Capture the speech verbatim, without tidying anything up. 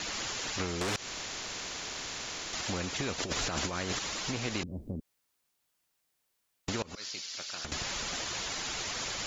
หรือเหมือนเชือกผูกสัตว์ไว้ไม่ให้ดินโยนไว้สิบประการ